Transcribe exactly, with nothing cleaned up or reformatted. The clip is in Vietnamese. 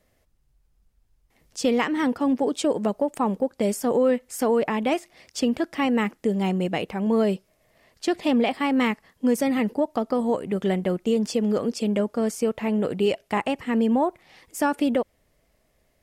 Triển lãm hàng không vũ trụ và quốc phòng quốc tế Seoul, Seoul Adex, chính thức khai mạc từ ngày mười bảy tháng mười. Trước thềm lễ khai mạc, người dân Hàn Quốc có cơ hội được lần đầu tiên chiêm ngưỡng chiến đấu cơ siêu thanh nội địa K F hai mươi mốt do phi đội